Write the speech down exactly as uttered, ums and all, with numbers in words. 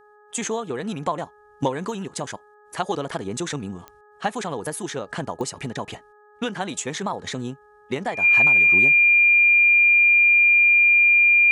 据说有人匿名爆料，某人勾引柳教授，才获得了他的研究生名额，还附上了我在宿舍看岛国小片的照片。论坛里全是骂我的声音，连带的还骂了柳如烟。